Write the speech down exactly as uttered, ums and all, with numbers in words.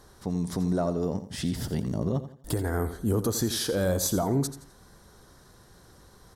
vom, vom Lalo Schifrin, oder? Genau, ja, das ist äh, das Lang.